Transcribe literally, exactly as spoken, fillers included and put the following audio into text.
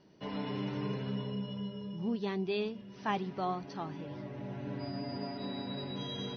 گوینده فریبا طاهر.